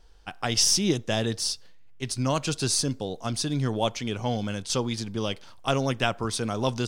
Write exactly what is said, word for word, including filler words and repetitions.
I, I see it that it's it's not just as simple. I'm sitting here watching at home, and it's so easy to be like, I don't like that person. I love this